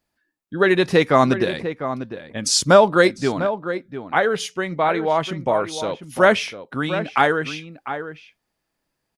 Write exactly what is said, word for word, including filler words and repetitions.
You're ready to take on the day. Take on the day and smell great and doing smell it. Smell great doing it. Irish Spring Body Irish Wash Spring and Bar Soap. Fresh, soap. Green, Fresh, Irish. Green, Irish.